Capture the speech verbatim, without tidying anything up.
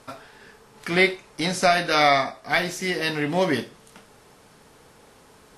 Click inside the I C and remove it.